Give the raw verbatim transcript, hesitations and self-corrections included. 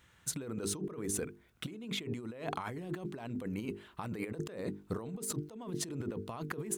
இருந்த supervisor cleaning ஷெட்யூலை அழகா plan பண்ணி அந்த இடத்தை ரொம்ப சுத்தமா வச்சிருந்ததை பார்க்கவே